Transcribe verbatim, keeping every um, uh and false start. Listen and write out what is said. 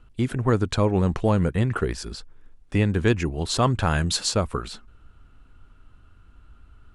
Even where the total employment increases, the individual sometimes suffers.